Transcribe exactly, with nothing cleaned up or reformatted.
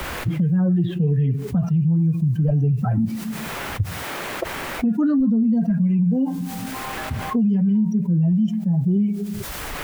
impecable sobre el patrimonio cultural del país. Recuerdo cuando vine a Tacuarembó, obviamente con la lista de